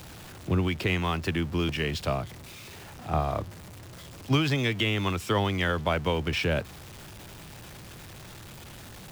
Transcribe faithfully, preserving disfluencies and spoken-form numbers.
when we came on to do Blue Jays talk. Uh, losing a game on a throwing error by Bo Bichette.